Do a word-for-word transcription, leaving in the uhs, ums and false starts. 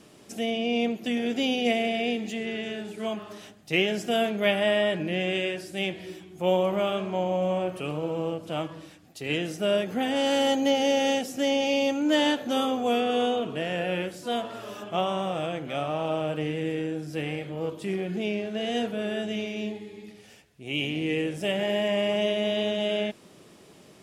Theme through the ages roam, 'tis the grandest theme for a mortal tongue. 'Tis the grandest theme that the world e'er sung. Our God is able to deliver thee. He is able.